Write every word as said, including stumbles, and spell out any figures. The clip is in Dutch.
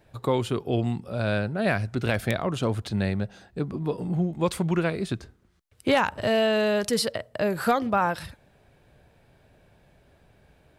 gekozen om uh, nou ja, het bedrijf van je ouders over te nemen. Uh, hoe, wat voor boerderij is het? Ja, uh, het is uh, gangbaar